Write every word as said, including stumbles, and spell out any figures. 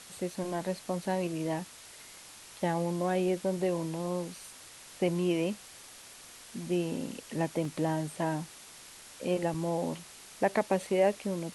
es una responsabilidad. Ya uno ahí es donde uno se mide de la templanza, el amor, la capacidad que uno